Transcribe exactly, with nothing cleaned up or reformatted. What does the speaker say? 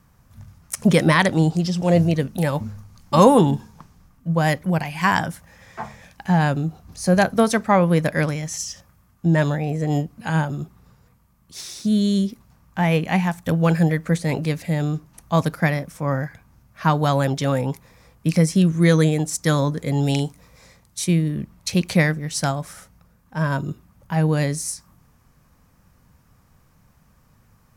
get mad at me. He just wanted me to, you know, own what what I have. Um, so that those are probably the earliest memories. And um, he, I, I have to one hundred percent give him all the credit for how well I'm doing, because he really instilled in me to take care of yourself. Um, I was